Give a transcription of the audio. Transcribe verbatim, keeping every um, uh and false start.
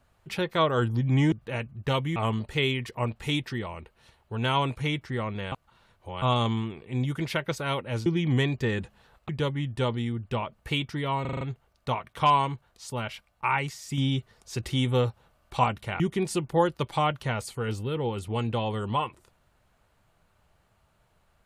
check out our new at W um, page on Patreon. We're now on Patreon now. Um, and you can check us out as newly minted w w w dot patreon dot com slash I C Sativa podcast. You can support the podcast for as little as one dollar a month.